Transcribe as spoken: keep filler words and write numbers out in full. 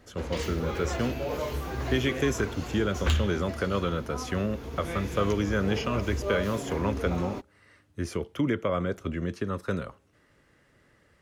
Française de natation, et j'ai créé cet outil à l'intention des entraîneurs de natation afin de favoriser un échange d'expériences sur l'entraînement et sur tous les paramètres du métier d'entraîneur.